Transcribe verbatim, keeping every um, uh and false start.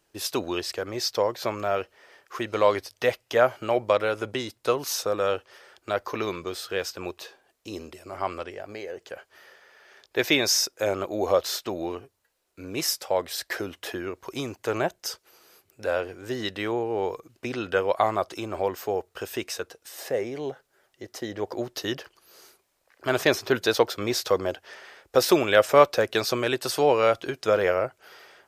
historiska misstag som när skivbolaget Decca nobbade The Beatles eller när Columbus reste mot Indien och hamnade i Amerika. Det finns en oerhört stor misstagskultur på internet där videor och bilder och annat innehåll får prefixet fail i tid och otid. Men det finns naturligtvis också misstag med personliga förtecken som är lite svårare att utvärdera.